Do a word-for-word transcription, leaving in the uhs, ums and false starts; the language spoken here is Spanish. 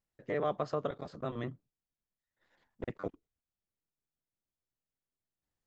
que va a pasar otra cosa también. Es como-